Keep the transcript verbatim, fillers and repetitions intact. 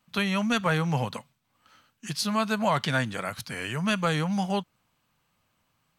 当に読めば読むほどいつまでも飽きないんじゃなくて、読めば読むほど